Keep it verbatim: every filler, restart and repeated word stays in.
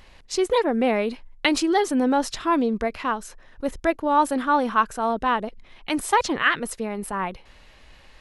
She's never married, and she lives in the most charming brick house, with brick walls and hollyhocks all about it, and such an atmosphere inside.